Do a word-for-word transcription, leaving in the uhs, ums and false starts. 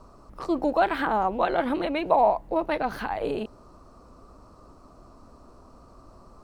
คือกูก็ถามว่าแล้วทำไมไม่บอกว่าไปกับใคร